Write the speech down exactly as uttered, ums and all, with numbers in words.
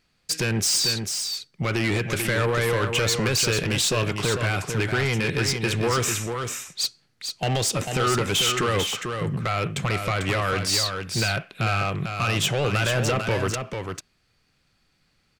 distance, whether you hit the fairway or just miss it, and you still have a clear path to the green, is is worth almost a third of a stroke, about twenty-five yards, that um, on each hole. That adds up over time.